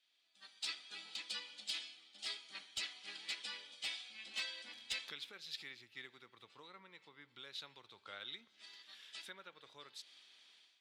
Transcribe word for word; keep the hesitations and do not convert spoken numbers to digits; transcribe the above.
Καλησπέρα σας κυρίες και κύριοι, ακούτε πρώτο πρόγραμμα, είναι η εκπομπή Μπλε σαν πορτοκάλι. Θέματα από το χώρο της